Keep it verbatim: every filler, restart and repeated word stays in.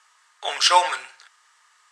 om zomen.